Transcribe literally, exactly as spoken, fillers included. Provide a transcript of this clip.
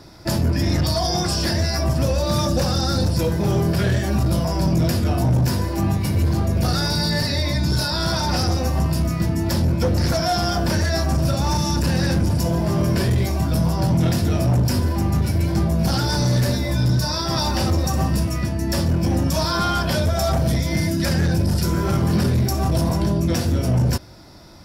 The ocean floor was open long ago. My love, the current started forming long ago. My love, the water began circling long ago.